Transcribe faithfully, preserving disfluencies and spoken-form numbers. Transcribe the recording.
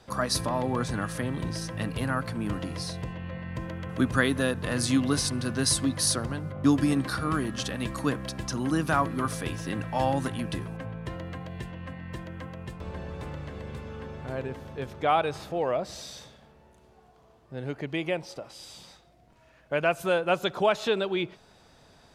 Christ followers in our families and in our communities. We pray that as you listen to this week's sermon, you'll be encouraged and equipped to live out your faith in all that you do. All right, if, if God is for us, then who could be against us? All right, that's the that's the question that we